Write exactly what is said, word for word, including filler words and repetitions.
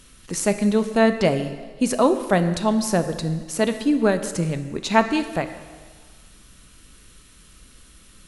The second or third day, his old friend Tom Surbiton said a few words to him which had the effect